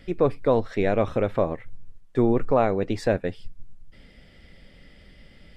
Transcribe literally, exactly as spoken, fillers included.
I bwll golchi ar ochr y ffordd, dŵr glaw wedi sefyll.